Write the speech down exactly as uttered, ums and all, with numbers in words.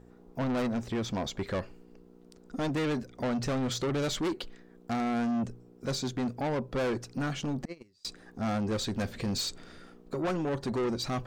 online and through your smart speaker. I'm David on Telling Your Story this week, and this has been all about national days and their significance. We've got one more to go that's happened